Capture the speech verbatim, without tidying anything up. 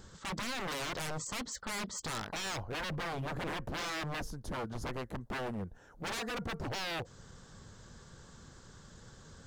For download and subscribe star. Oh, it'll be. You can hit play and listen to it just like a companion. We're not going to put the whole